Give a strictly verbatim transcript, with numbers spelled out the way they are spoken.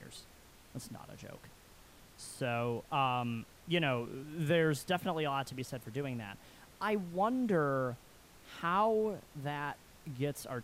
years. That's not a joke. So, um, you know, there's definitely a lot to be said for doing that. I wonder how that gets